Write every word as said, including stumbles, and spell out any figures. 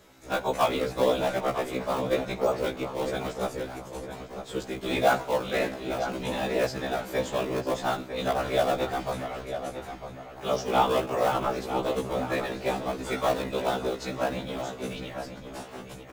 La Copa Viesgo en la que participan veinticuatro equipos de nuestra ciudad, sustituida por L E D las luminarias en el acceso al Grupo San y la barriada de Campanar. Clausurado el programa Disfruta tu Puente, en el que han participado en total de ochenta niños y niñas.